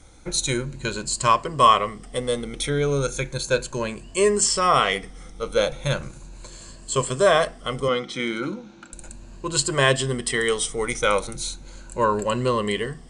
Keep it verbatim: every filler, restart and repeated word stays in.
times two because it's top and bottom, and then the material of the thickness that's going inside of that hem. So for that, I'm going to, we'll just imagine the material is forty thousandths or one millimeter.